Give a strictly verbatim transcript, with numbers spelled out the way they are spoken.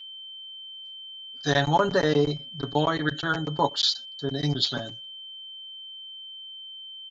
Then one day the boy returned the books to the Englishman.